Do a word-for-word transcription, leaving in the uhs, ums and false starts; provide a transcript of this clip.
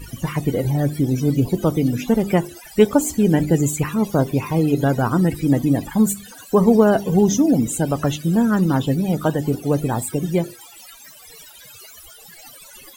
مساحة الإرهاب في وجود خطة مشتركة لقصف مركز الصحافة في حي باب عمر في مدينة حمص، وهو هجوم سبق اجتماعا مع جميع قادة القوات العسكرية